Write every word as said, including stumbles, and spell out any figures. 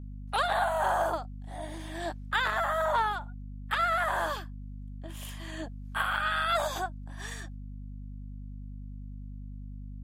Ah! Ah! Ah! Ah!